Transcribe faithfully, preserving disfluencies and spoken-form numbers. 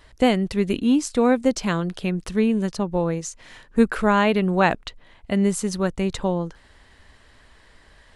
Then through the east door of the town came three little boys, who cried and wept, and this is what they told.